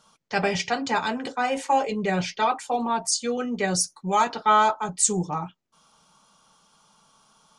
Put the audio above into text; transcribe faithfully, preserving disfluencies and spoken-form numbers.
Dabei stand der Angreifer in der Startformation der Squadra Azzurra.